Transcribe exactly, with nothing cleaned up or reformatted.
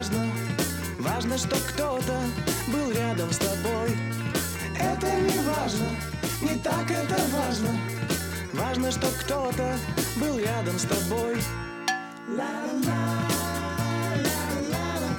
Важно, что кто-то был рядом с тобой. Это не важно, не так это важно. Важно, что кто-то был рядом с тобой.